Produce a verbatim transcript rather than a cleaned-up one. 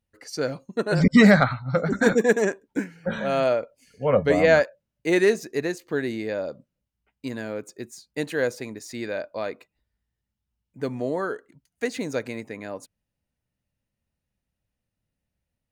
So yeah. uh, what a but bummer. Yeah, it is. It is pretty. Uh, you know, it's it's interesting to see that. Like, the more fishing's like anything else.